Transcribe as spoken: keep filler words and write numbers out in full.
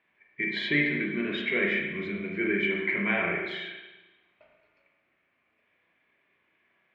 Its seat of administration was in the village of Kamaris.